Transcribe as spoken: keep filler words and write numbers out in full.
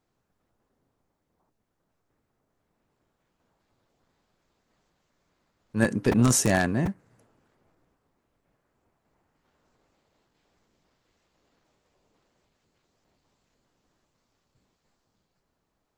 Ne, pe- nasıl yani?